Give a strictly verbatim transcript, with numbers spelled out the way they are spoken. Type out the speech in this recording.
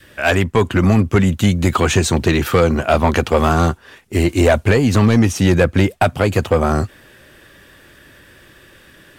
à l'époque, le monde politique décrochait son téléphone avant quatre-vingt-un et, et appelait. Ils ont même essayé d'appeler après quatre-vingt-un.